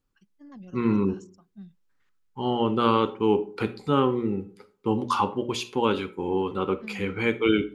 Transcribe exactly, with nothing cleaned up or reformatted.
베트남 여러 번 갔다 음, 왔어. 응. 어, 나도 베트남 너무 가보고 싶어가지고, 나도 응. 계획을